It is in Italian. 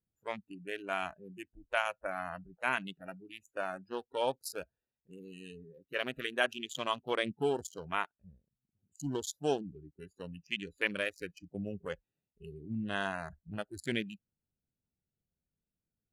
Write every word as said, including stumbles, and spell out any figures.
confronti della eh, deputata britannica, laburista Jo Cox. Eh, chiaramente le indagini sono ancora in corso, ma eh, sullo sfondo di questo omicidio sembra esserci comunque eh, una, una questione di